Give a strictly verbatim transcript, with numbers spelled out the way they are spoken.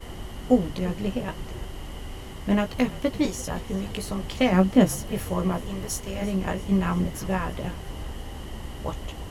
odödlighet. Men att öppet visa hur mycket som krävdes i form av investeringar i namnets värde. Bort.